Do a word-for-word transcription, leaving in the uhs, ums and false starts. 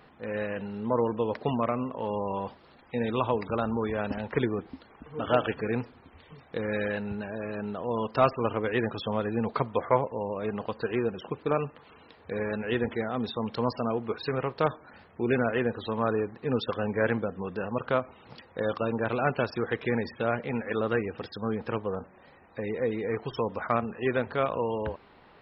mar walbaba ku maran oo inay la hawl galaan mooyaan aan kaligood dhaqaaqi karin oo taas la raba ciidanka Soomaaliyeed inuu ka baxo oo ay noqoto ciidan isku filan ciidanka AMISOM toban sano u buuxsamay rabta ulina ciidanka Soomaaliyeed inuu saqan gaarin baad moodaa marka qaan gaar la'aantaasi waxay keenaysaa in cilada iyo farsamooyin tiro badan ay ay ay ku soo baxaan ciidanka oo